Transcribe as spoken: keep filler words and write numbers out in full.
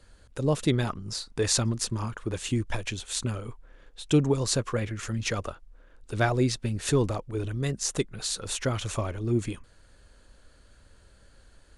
The lofty mountains, their summits marked with a few patches of snow, stood well separated from each other, the valleys being filled up with an immense thickness of stratified alluvium.